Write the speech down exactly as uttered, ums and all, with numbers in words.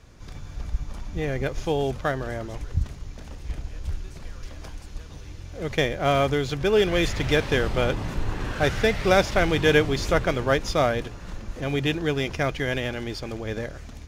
Yeah, I got full primary ammo. Okay, uh, there's a billion ways to get there, but I think last time we did it, we stuck on the right side, and we didn't really encounter any enemies on the way there.